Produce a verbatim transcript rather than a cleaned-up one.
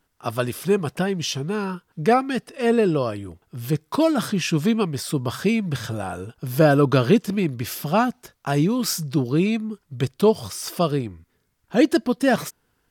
אבל לפני מאתיים שנה גם את אלה לא היו. וכל החישובים המסובכים בכלל והלוגריתמים בפרט היו סדורים בתוך ספרים. היית פותח